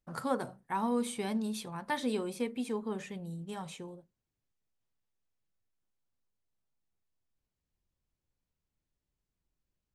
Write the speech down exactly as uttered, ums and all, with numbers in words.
课的，然后选你喜欢，但是有一些必修课是你一定要修的。